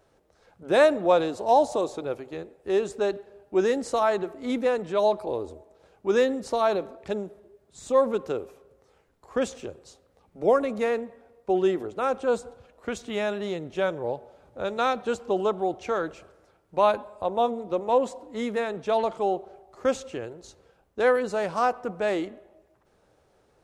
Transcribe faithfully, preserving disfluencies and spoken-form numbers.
Then what is also significant is that within inside of evangelicalism, within inside of conservative Christians, born-again believers, not just Christianity in general, and not just the liberal church, but among the most evangelical Christians, there is a hot debate